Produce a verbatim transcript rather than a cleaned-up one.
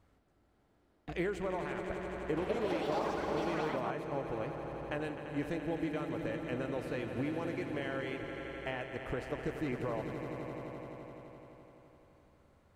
Here's what'll happen. It'll be legal, it'll be legalized, hopefully, and then you think we'll be done with it, and then they'll say, we want to get married at the Crystal Cathedral.